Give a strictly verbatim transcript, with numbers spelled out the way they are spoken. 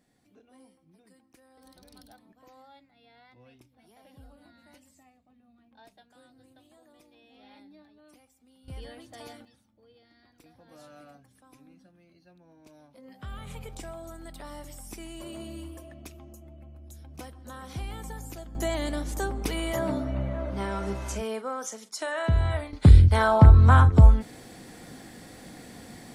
Mag-ampon, ayan. May tayo na. Uh, sa mga gustong bumili, ayan. Pure Siamese po yan. Ano pa ba? Inisa mo yung isa mo. And I had control on the driver's seat, but my hands are slipping off the wheel. Now the tables have turned. Now I'm up on